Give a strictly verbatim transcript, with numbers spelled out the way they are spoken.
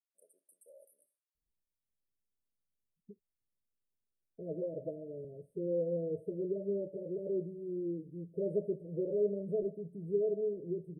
da tutti i giorni. Ah, guarda, se, se vogliamo parlare di, di cose che vorrei mangiare tutti i giorni, io ti